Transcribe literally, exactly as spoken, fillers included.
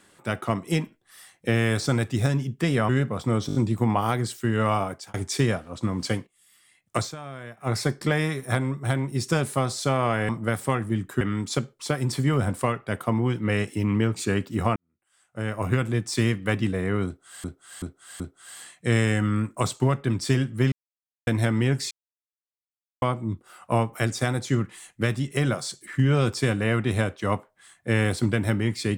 der kom ind, øh, sådan at de havde en idé om løb og sådan noget, sådan de kunne markedsføre og targetere og sådan nogle ting. Og så, og så Clay, han, han, i stedet for så, øh, hvad folk ville købe, så, så interviewede han folk, der kom ud med en milkshake i hånden, øh, og hørte lidt til, hvad de lavede. Øh, og spurgte dem til, hvilken den her milkshake for dem, og alternativt, hvad de ellers hyrede til at lave det her job, øh, som den her milkshake